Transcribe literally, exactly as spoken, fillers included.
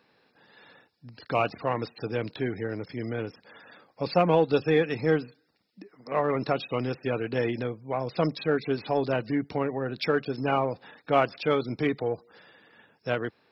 God's promise to them too here in a few minutes. Well, some hold the theory, here's, Arlen touched on this the other day, you know, while some churches hold that viewpoint where the church is now God's chosen people, that